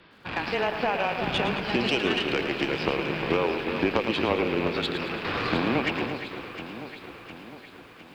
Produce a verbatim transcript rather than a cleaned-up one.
Sincerul și dacă bine sau rău, de fapt nici nu avem noi măsăște. Nu știu.